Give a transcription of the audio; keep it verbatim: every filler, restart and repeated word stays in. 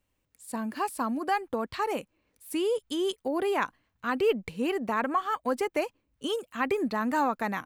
ᱥᱟᱸᱜᱷᱟ ᱥᱟᱹᱢᱩᱫᱽᱟᱱ ᱴᱚᱴᱷᱟ ᱨᱮ ᱥᱤ E O ᱨᱮᱭᱟᱜ ᱟᱹᱰᱤ ᱰᱷᱮᱨ ᱫᱟᱨᱢᱟᱦᱟ ᱚᱡᱮᱛᱮ ᱤᱧ ᱟᱹᱰᱤᱧ ᱨᱟᱸᱜᱟᱣ ᱟᱠᱟᱱᱟ ᱾